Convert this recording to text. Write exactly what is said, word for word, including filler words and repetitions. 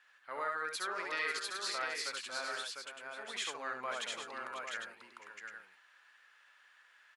However, it's early days to decide such matters, but we shall learn much on the journey.